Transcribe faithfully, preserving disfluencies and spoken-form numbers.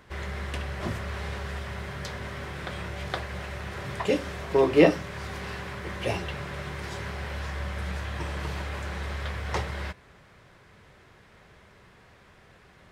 Okay, हो गया plant.